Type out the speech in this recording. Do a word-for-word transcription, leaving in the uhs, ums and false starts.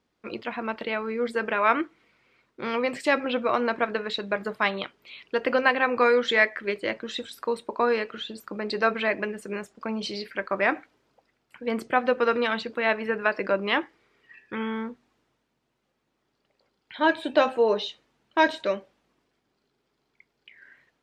i trochę materiału już zebrałam, więc chciałabym, żeby on naprawdę wyszedł bardzo fajnie. Dlatego nagram go już, jak wiecie, jak już się wszystko uspokoi, jak już wszystko będzie dobrze, jak będę sobie na spokojnie siedzieć w Krakowie. Więc prawdopodobnie on się pojawi za dwa tygodnie. Hmm. Chodź tu, Tofuś. Chodź tu.